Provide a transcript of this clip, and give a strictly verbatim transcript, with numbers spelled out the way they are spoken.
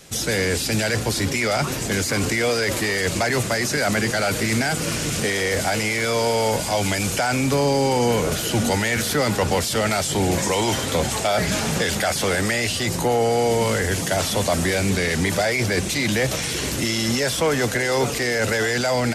Eh, señales positivas en el sentido de que varios países de América Latina eh, han ido aumentando su comercio en proporción a su producto. ¿tá? El caso de México, el caso también de mi país, de Chile, y eso yo creo que revela una